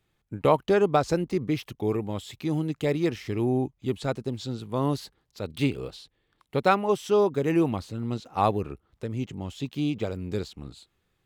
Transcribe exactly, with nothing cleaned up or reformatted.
Doctor Basanti Bisht کوٚر موسیٖقی ہُنٛد کیریئر شروٗع ییٚمہِ ساتہٕ تٔمۍ سٕنٛز وٲنٛس ژتجی ٲس توٚتام اوس سُہ گھریلو مسلن منٛز آوُر تٔمۍ ہیٚچھ موسیٖقی جلندھرس منٛز۔